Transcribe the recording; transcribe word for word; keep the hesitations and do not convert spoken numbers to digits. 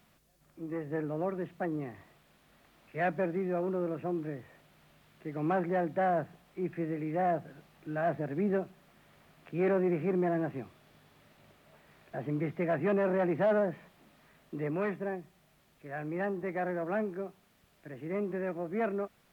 Desde el dolor de España, que ha perdido a uno de los hombres que con más lealtad y fidelidad la ha servido, quiero dirigirme a la nación. Las investigaciones realizadas demuestran que el almirante Carrero Blanco, presidente del gobierno,